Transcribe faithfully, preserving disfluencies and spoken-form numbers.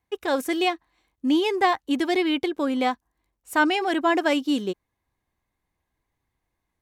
Hey Kausalya, നീയെന്താ ഇതുവരെ വീട്ടിൽ പോയില്ല? സമയം ഒരുപാട് വൈകിയില്ലേ?